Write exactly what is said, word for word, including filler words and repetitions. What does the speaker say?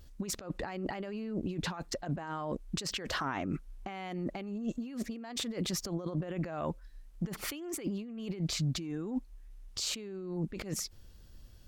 we spoke, I, I know you, you talked about just your time, and, and you've, you mentioned it just a little bit ago, the things that you needed to do to, because